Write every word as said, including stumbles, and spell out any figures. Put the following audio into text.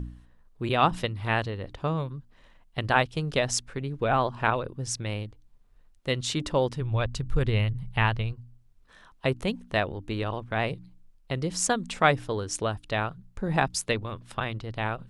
We often had it at home, and I can guess pretty well how it was made." Then she told him what to put in, adding, "I think that will be all right, and if some trifle is left out, perhaps they won't find it out."